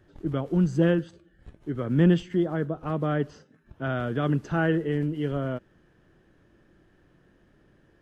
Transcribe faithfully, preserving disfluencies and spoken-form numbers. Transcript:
über uns selbst, über Ministry-Arbeit. Äh, wir haben Teil in ihrer